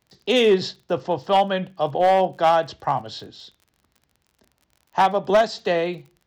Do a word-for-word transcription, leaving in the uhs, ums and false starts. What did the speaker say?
is the fulfillment of all God's promises. Have a blessed day.